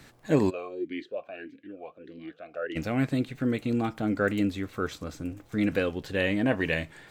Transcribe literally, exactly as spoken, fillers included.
Hello, baseball fans, and welcome to Locked On Guardians. I want to thank you for making Locked On Guardians your first listen, free and available today and every day.